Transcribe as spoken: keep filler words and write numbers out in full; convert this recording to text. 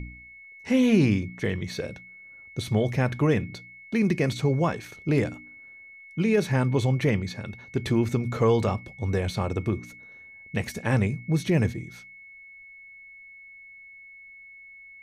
"Hey," Jamie said. The small cat grinned, leaned against her wife, Leah. Leah's hand was on Jamie's hand, the two of them curled up on their side of the booth. Next to Annie was Genevieve.